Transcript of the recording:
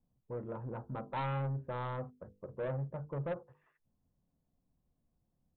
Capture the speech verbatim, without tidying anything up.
por las, las matanzas, pues por todas estas cosas.